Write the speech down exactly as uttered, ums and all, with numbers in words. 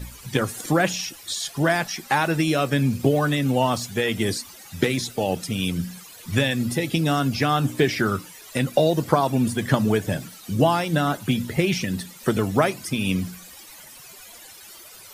They're fresh, scratch out of the oven, born in Las Vegas baseball team than taking on John Fisher and all the problems that come with him. Why not be patient for the right team